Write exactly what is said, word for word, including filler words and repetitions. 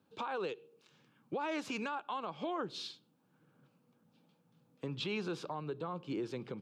Pilate, why is he not on a horse? And Jesus on the donkey is in complete